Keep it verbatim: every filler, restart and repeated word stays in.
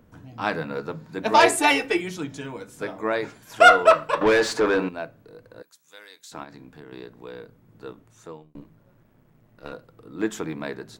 I don't know. The, the if great, I say it, they usually do it. So. The great thrill. We're still in that uh, very exciting period where the film uh, literally made its